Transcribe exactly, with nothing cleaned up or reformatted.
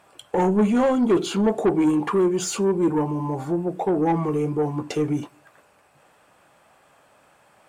Obuyonjo kimu ku bintu ebisuubirwa mu muvubuka ow'omulembe Omutebi.